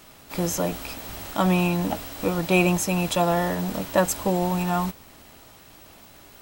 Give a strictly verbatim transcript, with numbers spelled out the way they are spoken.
Because, like, I mean, we were dating, seeing each other, and, like, that's cool, you know?